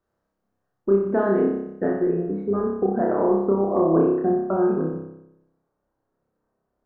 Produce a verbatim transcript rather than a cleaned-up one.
"We've done it," said the Englishman, who had also awakened early.